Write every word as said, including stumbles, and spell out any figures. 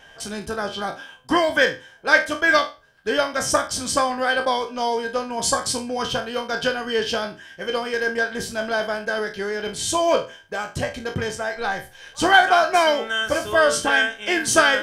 Saxon International. Grooving. Like to big up the younger Saxon sound right about now. You don't know Saxon Motion, the younger generation. If you don't hear them yet, listen to them live and direct. You hear them soon. They are taking the place like life. So right about now, for the first time, inside